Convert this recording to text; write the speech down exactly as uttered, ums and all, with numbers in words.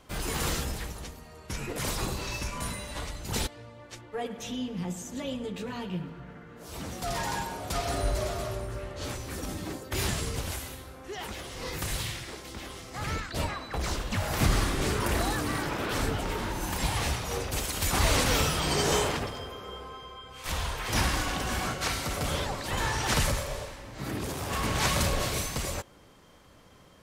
Red team has slain the dragon.